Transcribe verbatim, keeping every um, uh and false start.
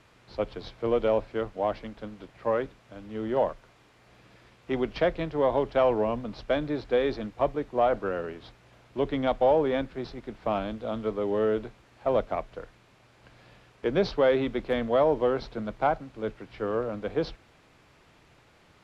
such as Philadelphia, Washington, Detroit, and New York. He would check into a hotel room and spend his days in public libraries, looking up all the entries he could find under the word helicopter. In this way, he became well versed in the patent literature and the history